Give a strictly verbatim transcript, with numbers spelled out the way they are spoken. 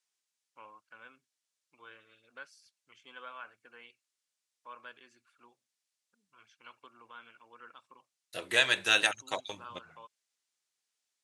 اه تمام. وبس مشينا بقى بعد كده ايه، حوار بقى الايزك فلو، مشيناه كله بقى من اوله لاخره. طب جامد، ده ليه علاقة بالتولز بقى عم- والحوار.